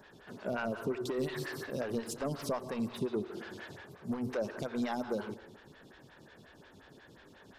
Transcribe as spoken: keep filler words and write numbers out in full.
uh, porque a gente não só tem tido muita caminhada